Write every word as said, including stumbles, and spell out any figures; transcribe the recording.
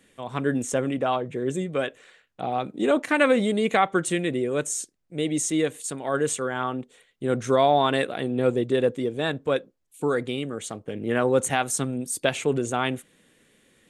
one hundred seventy dollars jersey, but um, you know, kind of a unique opportunity. Let's maybe see if some artists around, you know, draw on it. I know they did at the event, but for a game or something, you know, let's have some special design